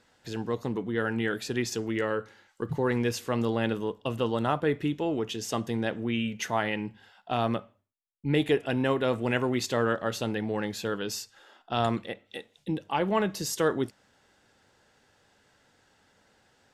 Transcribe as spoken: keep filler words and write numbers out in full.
is in Brooklyn, but we are in New York City, so we are recording this from the land of the, of the Lenape people, which is something that we try and um, make a, a note of whenever we start our, our Sunday morning service. Um, and I wanted to start with